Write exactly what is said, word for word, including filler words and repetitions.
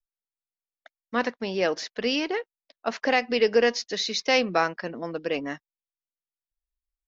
Moat ik myn jild spriede of krekt by de grutste systeembanken ûnderbringe?